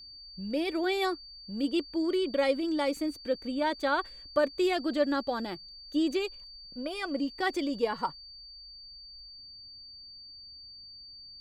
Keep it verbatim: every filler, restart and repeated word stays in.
में रोहें आं! मिगी पूरी ड्राइविंग लाइसैंस प्रक्रिया चा परतियै गुजरना पौना ऐ की जे में अमरीका चली गेआ हा।